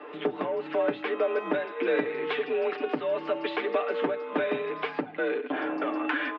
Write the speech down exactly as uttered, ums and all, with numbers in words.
Du Haus fahr ich lieber mit Bentley. Chicken Wings mit Sauce hab ich lieber als Wet Babes. Ey, ja.